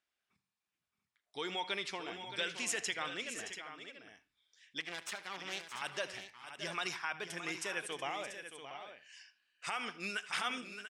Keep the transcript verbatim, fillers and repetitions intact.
کوئی موقع نہیں چھوڑنا ہے, غلطی سے اچھے کام نہیں کرنا ہے, لیکن اچھا کام ہمیں عادت ہے, یہ ہماری ہیبٹ ہے, نیچر ہے, سوبھاؤ ہے. ہم ہم